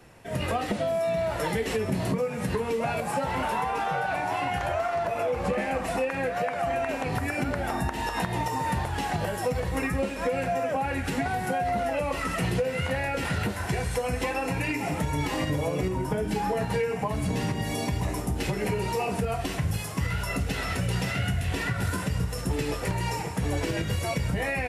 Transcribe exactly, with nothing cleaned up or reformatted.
We make the components go around in circles. Hello, Jeff's there. Jeff's sending in a few. That's looking pretty good. It's good for the body. Sweet and sending them up. There's Jeff. Jeff's trying to get underneath. Oh, little defensive work there. Bunch. Putting the gloves up. Yeah.